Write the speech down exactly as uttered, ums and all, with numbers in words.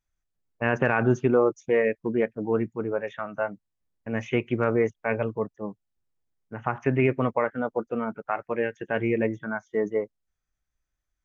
দেখা যাচ্ছে রাজু ছিল হচ্ছে খুবই একটা গরিব পরিবারের সন্তান। না, সে কিভাবে স্ট্রাগল করতো, ফার্স্টের দিকে কোনো পড়াশোনা করতো না, তো তারপরে হচ্ছে তার রিয়েলাইজেশন আসছে যে